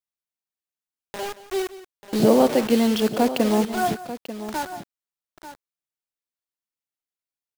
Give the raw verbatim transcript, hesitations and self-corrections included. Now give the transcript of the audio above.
Золото Геленджика. Кино.